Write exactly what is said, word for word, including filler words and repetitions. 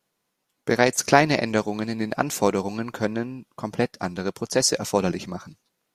Bereits kleine Änderungen in den Anforderungen können komplett andere Prozesse erforderlich machen.